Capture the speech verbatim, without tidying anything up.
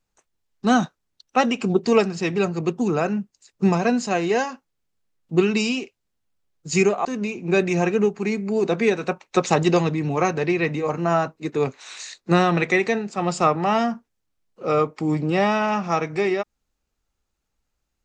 Nah, tadi kebetulan saya bilang kebetulan kemarin saya beli Zero Hour itu di nggak di harga dua puluh ribu, tapi ya tetap tetap saja dong lebih murah dari Ready or Not gitu. Nah, mereka ini kan sama-sama eh, punya harga yang